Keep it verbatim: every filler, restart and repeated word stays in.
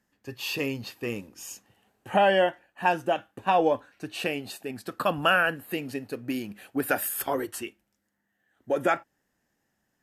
to change things. Prayer has that power to change things, to command things into being with authority. But that